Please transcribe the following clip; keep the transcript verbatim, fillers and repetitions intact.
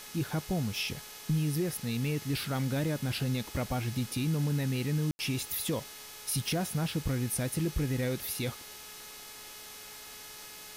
их о помощи. Неизвестно, имеет ли Шрамгари отношение к пропаже детей, но мы намерены учесть все. Сейчас наши прорицатели проверяют всех,